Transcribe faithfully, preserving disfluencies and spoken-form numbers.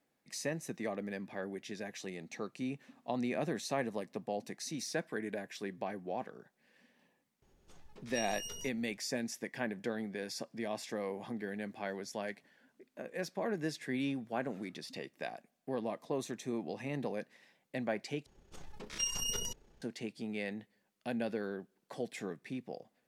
makes sense that the Ottoman Empire, which is actually in Turkey, on the other side of like the Baltic Sea, separated actually by water, that it makes sense that kind of during this, the Austro-Hungarian Empire was like, as part of this treaty, why don't we just take that? We're a lot closer to it, we'll handle it. And by taking, so taking in another culture of people.